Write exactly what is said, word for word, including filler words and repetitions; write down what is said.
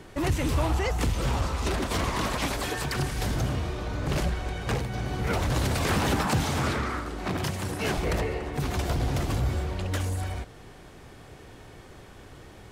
¿Tienes entonces?